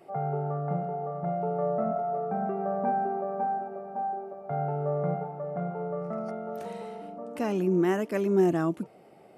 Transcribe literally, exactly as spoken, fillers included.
Καλημέρα, καλημέρα. Όπου